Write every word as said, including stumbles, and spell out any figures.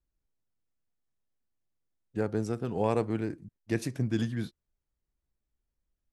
Ya ben zaten o ara böyle gerçekten deli gibi